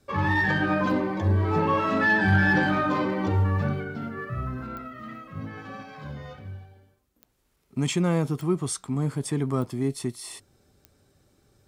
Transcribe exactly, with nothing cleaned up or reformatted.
Начиная этот выпуск, мы хотели бы ответить